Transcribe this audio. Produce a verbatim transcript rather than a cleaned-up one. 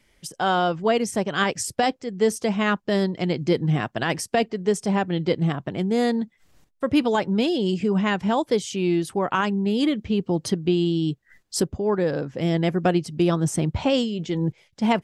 of, wait a second, I expected this to happen and it didn't happen. I expected this to happen and it didn't happen. And then for people like me who have health issues where I needed people to be supportive and everybody to be on the same page and to have